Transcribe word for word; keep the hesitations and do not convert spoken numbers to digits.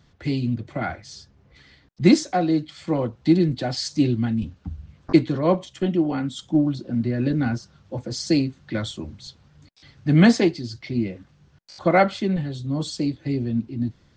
paying the price. This alleged fraud didn't just steal money. It robbed twenty-one schools and their learners of a safe classrooms. The message is clear. Corruption has no safe haven in